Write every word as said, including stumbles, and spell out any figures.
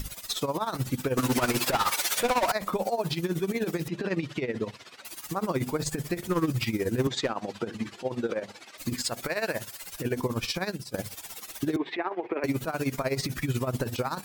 passo avanti per l'umanità. Però ecco, oggi nel duemilaventitré mi chiedo, ma noi queste tecnologie le usiamo per diffondere il sapere e le conoscenze? Le usiamo per aiutare i paesi più svantaggiati?